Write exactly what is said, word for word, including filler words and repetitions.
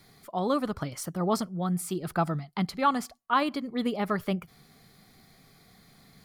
all over the place, that there wasn't one seat of government. And to be honest, I didn't really ever think